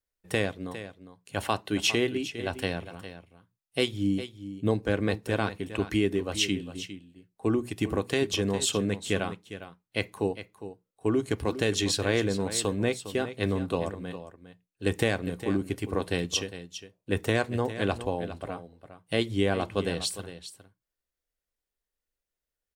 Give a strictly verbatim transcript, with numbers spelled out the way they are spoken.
Eterno, che ha fatto i cieli e la terra. Egli non permetterà che il tuo piede vacilli. Colui che ti protegge non sonnecchierà. Ecco, colui che protegge Israele non sonnecchia e non dorme. L'Eterno è colui che ti protegge. L'Eterno è la tua ombra. Egli è alla tua destra.